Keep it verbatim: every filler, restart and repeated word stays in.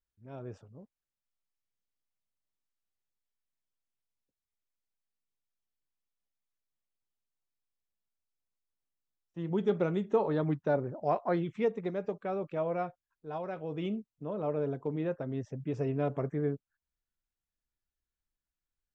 Nada de eso, ¿no? Sí, muy tempranito o ya muy tarde. O, o- y fíjate que me ha tocado que ahora la hora Godín, ¿no? La hora de la comida también se empieza a llenar a partir de...